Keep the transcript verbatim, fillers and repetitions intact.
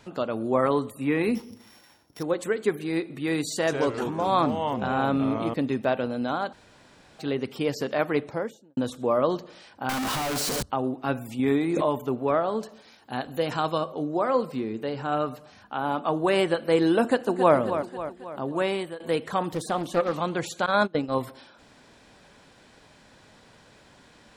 got a worldview. To which Richard Bughes said, well, come on, um, you can do better than that. Actually, the case that every person in this world um, has a, a view of the world. Uh, they have a, a worldview. They have um, a way that they look at the world, a way that they come to some sort of understanding of